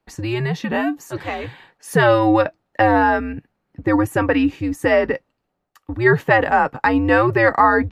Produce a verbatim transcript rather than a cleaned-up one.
diversity initiatives. Okay. So um, there was somebody who said, "We're fed up. I know there are